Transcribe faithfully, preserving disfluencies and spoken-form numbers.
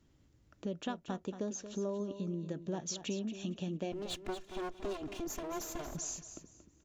The drug particles flow in the bloodstream and can damage both healthy and cancerous cells.